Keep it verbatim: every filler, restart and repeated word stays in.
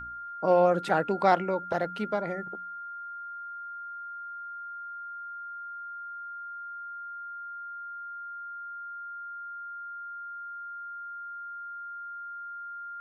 और चाटुकार लोग तरक्की पर हैं।